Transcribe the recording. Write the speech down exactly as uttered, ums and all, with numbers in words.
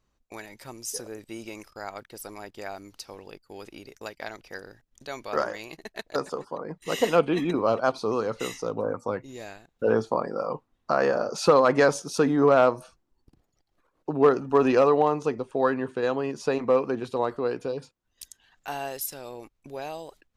when it comes to Yeah. the vegan crowd because I'm like, yeah, I'm totally cool with eating. Like, I don't care. Don't bother Right. me. That's so funny. Like, hey, no, do you? I, absolutely. I feel the same way. It's like, Yeah. that is funny though. I uh, so I guess so you have were were the other ones like the four in your family same boat? They just don't like the way it tastes. Uh, so, well.